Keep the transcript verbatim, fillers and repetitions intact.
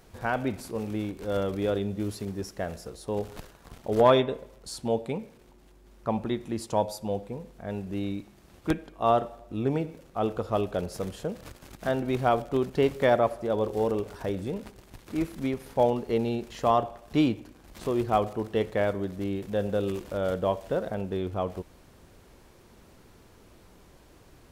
habits only uh, we are inducing this cancer. So, avoid smoking, completely stop smoking, and the quit or limit alcohol consumption, and we have to take care of the, our oral hygiene. If we found any sharp teeth, so we have to take care with the dental uh, doctor, and we have to